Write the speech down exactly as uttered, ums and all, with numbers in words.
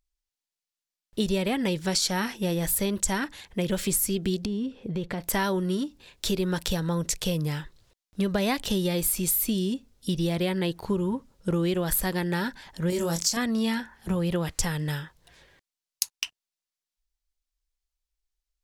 Iria rĩa Naivasha, Yaya Center, Nairobi C B D, Thika Taũni, Kĩrĩma kĩa Mount Kenya. Nyũmba ya K I C C, Iria rĩa Naikuru, Rũĩ rwa Sagana, Rũĩ rwa Chania, Rũĩ rwa Tana.